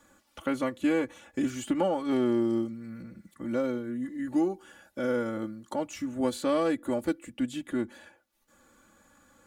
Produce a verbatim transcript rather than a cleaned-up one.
Très inquiet et justement, hem, là, Hu Hugo, hem, quand tu vois ça et qu'en fait tu te dis que